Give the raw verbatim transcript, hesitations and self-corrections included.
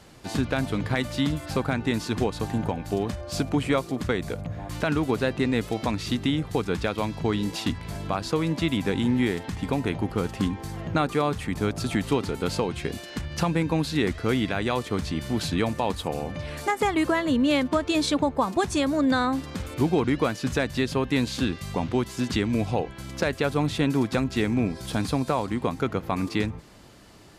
只是单纯开机收看电视或收听广播是不需要付费的。但如果在店内播放 C D 或者加装扩音器，把收音机里的音乐提供给顾客听，那就要取得词曲作者的授权。唱片公司也可以来要求给付使用报酬哦。那在旅馆里面播电视或广播节目呢？如果旅馆是在接收电视、广播之节目后，再加装线路将节目传送到旅馆各个房间，